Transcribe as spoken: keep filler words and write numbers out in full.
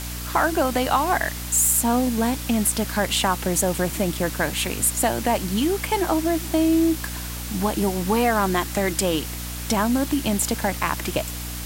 cargo they are. So let Instacart shoppers overthink your groceries so that you can overthink what you'll wear on that third date. Download the Instacart app to get